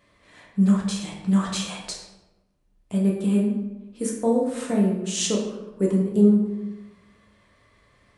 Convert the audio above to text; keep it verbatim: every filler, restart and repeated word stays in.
"Not yet, not yet." And again his whole frame shook with an in